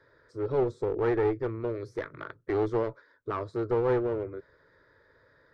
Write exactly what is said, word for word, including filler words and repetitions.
时候所谓的一个梦想嘛，比如说老师都会问我们